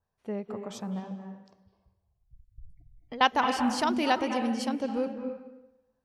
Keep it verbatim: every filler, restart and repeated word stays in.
z Coco Chanel. Lata osiemdziesiąte i lata dziewięćdziesiąte były